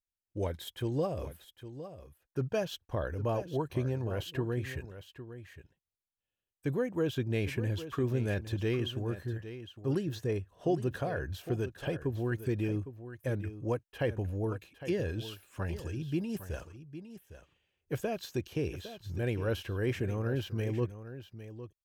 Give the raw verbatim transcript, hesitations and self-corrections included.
What's to love? What's to love? The best part the about best working part in about restoration. Working in restoration. The Great Resignation the Great has Resignation proven that today's proven worker that today's believes they hold the cards for the type of work they do and what type of work is, frankly, beneath them. If that's the case, many restoration owners may look